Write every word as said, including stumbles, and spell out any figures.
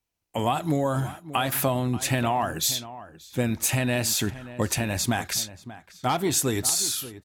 a lot more, a lot more iPhone X Rs than X S or, or X S Max. Obviously, it's